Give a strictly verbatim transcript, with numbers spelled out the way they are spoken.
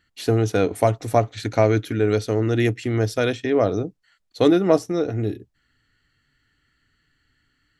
İşte mesela farklı farklı işte kahve türleri vesaire onları yapayım vesaire şey vardı. Sonra dedim aslında hani